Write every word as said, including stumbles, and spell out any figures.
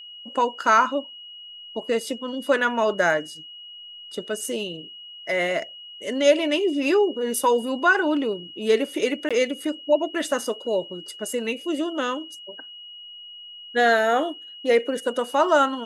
culpar o carro, porque, tipo, não foi na maldade. Tipo assim, é, nele nem viu, ele só ouviu o barulho. E ele, fi- ele, ele ficou para prestar socorro. Tipo assim, nem fugiu, não. Não. E aí, por isso que eu tô falando.